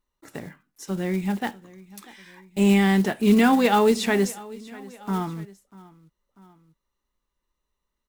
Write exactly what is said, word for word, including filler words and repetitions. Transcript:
there. So there you have that. And you know, we always try to um